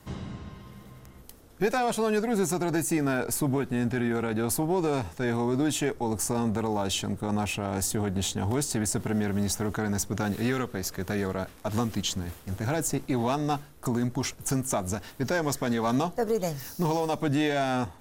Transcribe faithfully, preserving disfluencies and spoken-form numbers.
Вітаю вас, шановні друзі, це традиційне суботнє інтерв'ю Радіо Свобода та його ведучий Олександр Лащенко. Наша сьогоднішня гостя, віце-прем'єр-міністр України з питань європейської та євроатлантичної інтеграції Іванна Климпуш-Цинцадзе. Вітаємо вас, пані Іванно. Добрий день. Ну, головна подія